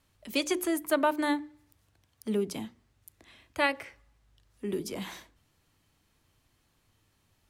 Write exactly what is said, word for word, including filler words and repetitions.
Wiecie, co jest zabawne? Ludzie. Tak, ludzie.